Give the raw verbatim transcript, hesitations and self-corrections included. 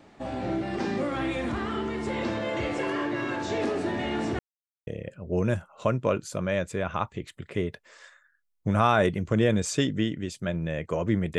runde håndbold, som er til at harpiks-plakat. Hun har et imponerende C V, hvis man går op i medaljer.